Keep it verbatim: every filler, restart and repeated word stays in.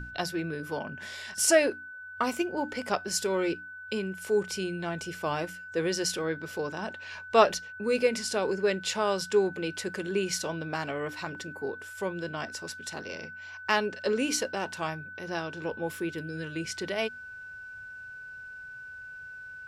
as we move on. So I think we'll pick up the story in fourteen ninety-five. There is a story before that, but we're going to start with when Charles Daubeny took a lease on the manor of Hampton Court from the Knights Hospitalier. And a lease at that time allowed a lot more freedom than a lease today.